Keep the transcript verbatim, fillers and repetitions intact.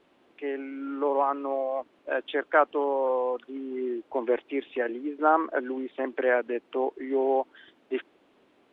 che loro hanno eh, cercato di convertirsi all'Islam. Lui sempre ha detto io